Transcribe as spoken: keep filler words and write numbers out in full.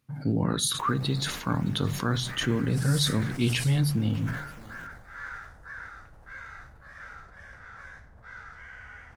was created from the first two letters of each man's name.